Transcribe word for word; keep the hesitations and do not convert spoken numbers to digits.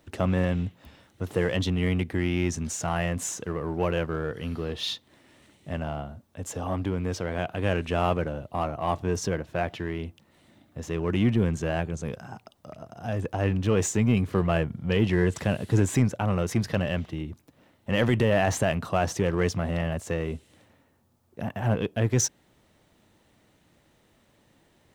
come in with their engineering degrees and science or, or whatever, English, and uh, I'd say, oh, I'm doing this, or I got, I got a job at a at an office or at a factory. They say, what are you doing, Zach? And I was like, I, I enjoy singing for my major. It's kind of, because it seems, I don't know, it seems kind of empty. And every day I asked that in class too. I'd raise my hand. I'd say, I, I guess